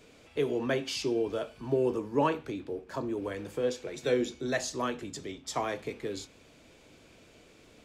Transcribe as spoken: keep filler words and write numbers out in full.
it will make sure that more of the right people come your way in the first place, those less likely to be tyre kickers,